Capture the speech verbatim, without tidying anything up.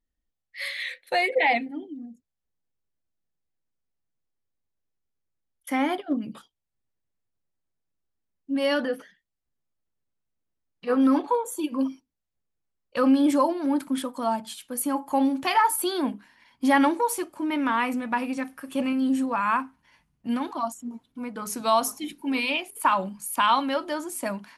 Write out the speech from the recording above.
Pois é, não. Sério? Meu Deus, eu não consigo. Eu me enjoo muito com chocolate. Tipo assim, eu como um pedacinho, já não consigo comer mais, minha barriga já fica querendo enjoar. Não gosto muito de comer doce, eu gosto de comer sal. Sal, meu Deus do céu.